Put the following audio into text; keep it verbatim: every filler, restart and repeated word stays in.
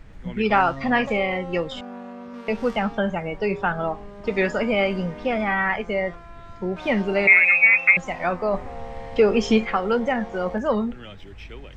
遇到看到一些有趣，会互相分享给对方咯。就比如说一些影片呀、啊、一些图片之类的分享，然后就一起讨论这样子哦。可是我们